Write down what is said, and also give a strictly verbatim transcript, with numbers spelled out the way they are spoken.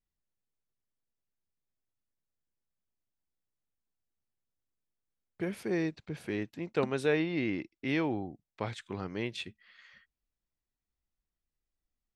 Perfeito, perfeito. Então, mas aí eu, particularmente,